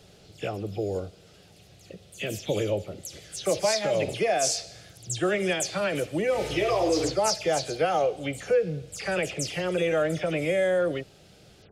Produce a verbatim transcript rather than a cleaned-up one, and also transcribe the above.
down the bore and pull it open. So if I so, had to guess, during that time, if we don't get all those exhaust gases out, we could kind of contaminate our incoming air. We